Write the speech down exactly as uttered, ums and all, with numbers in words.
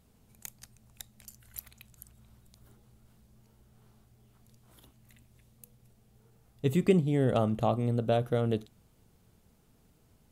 If you can hear um talking in the background, it's